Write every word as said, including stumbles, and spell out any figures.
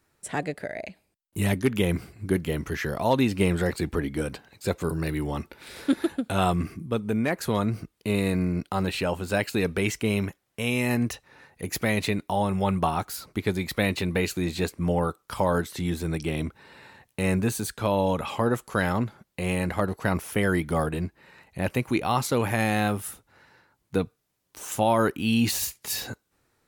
Hagakure. Yeah, good game. Good game for sure. All these games are actually pretty good, except for maybe one. um, but the next one in on the shelf is actually a base game and expansion all in one box, because the expansion basically is just more cards to use in the game. And this is called Heart of Crown and Heart of Crown Fairy Garden. And I think we also have the Far East